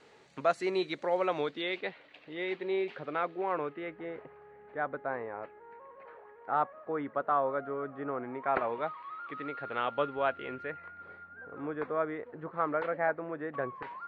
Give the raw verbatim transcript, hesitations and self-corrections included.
बस इन्हीं की प्रॉब्लम होती है कि ये इतनी खतरनाक गुआन होती है कि क्या बताएं यार। आपको ही पता होगा जो जिन्होंने निकाला होगा कितनी खतरनाक बदबू आती है इनसे। मुझे तो अभी जुकाम लग रखा है तो मुझे ढंग से